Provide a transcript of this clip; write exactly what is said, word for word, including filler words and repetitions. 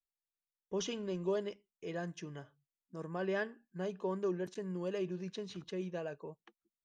Pozik nengoen erantzuna, normalean, nahiko ondo ulertzen nuela iruditzen zitzaidalako.